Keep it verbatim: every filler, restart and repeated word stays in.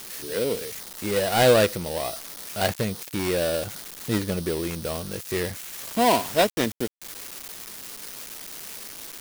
Really? Yeah, I like him a lot. I think he uh, he's going to be leaned on this year. Huh, that's interesting.